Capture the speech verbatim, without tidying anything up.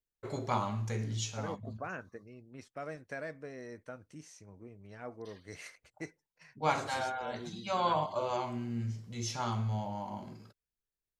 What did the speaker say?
preoccupante, diciamo. preoccupante, mi, mi spaventerebbe tantissimo, quindi mi auguro che, che si Guarda, sistemi di, di io, nascita. ehm, diciamo.